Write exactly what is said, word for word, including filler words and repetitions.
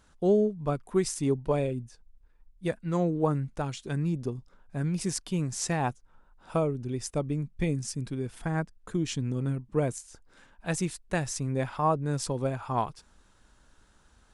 All but Christie obeyed. Yet no one touched a needle, and Missus King sat, hurriedly stabbing pins into the fat cushion on her breast, as if testing the hardness of her heart.